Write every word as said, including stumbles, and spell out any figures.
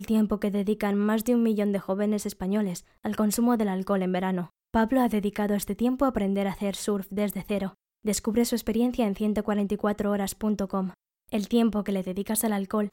el tiempo que dedican más de un millón de jóvenes españoles al consumo del alcohol en verano. Pablo ha dedicado este tiempo a aprender a hacer surf desde cero. Descubre su experiencia en ciento cuarenta y cuatro horas punto com. El tiempo que le dedicas al alcohol